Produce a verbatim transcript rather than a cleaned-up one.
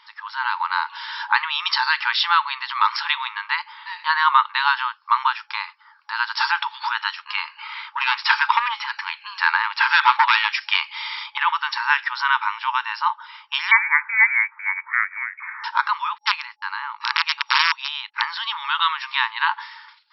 교사라거나 아니면 이미 자살 결심하고 있는데 좀 망설이고 있는데 야 내가 막 내가 저 망봐줄게. 내가 저 자살 도구 구해다 줄게. 우리가 이제 자살 커뮤니티 같은 거 있잖아요. 자살 방법 알려줄게. 이러거든 자살 교사나 방조가 돼서 일 년 아까 모욕 얘기를 했잖아요. 만약에 그 모욕이 단순히 모멸감을 준 게 아니라